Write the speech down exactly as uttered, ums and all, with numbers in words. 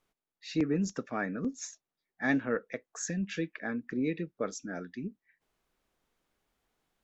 She wins the finals, and her eccentric and creative personality